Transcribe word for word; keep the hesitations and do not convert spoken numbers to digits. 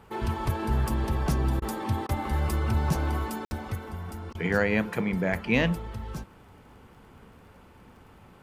So here I am coming back in.